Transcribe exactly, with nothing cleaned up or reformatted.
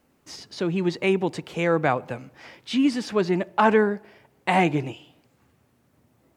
so he was able to care about them. Jesus was in utter agony.